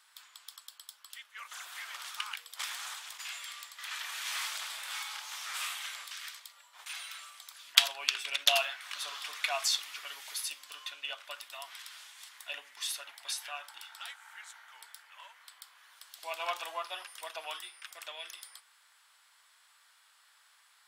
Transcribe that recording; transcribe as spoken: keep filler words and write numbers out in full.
Keep your spirits high. No, lo voglio surrendare. Mi sono rotto il cazzo di giocare con questi brutti handicappati da... E l'ho bussati bastardi. Guarda, guardalo, guardalo. Guarda Volli, guarda Volli.